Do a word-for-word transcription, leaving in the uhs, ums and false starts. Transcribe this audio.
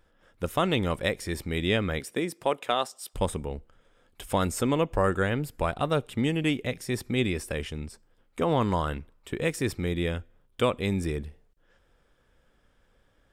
The funding of Access Media makes these podcasts possible. To find similar programs by other community access media stations, go online to access media dot n z.